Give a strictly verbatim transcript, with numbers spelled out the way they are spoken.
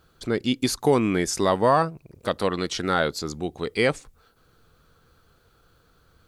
И исконные слова, которые начинаются с буквы F,